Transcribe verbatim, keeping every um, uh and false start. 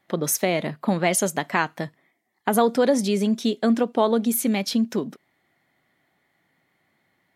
Podosfera, Conversas da Cata, as autoras dizem que antropólogo se mete em tudo.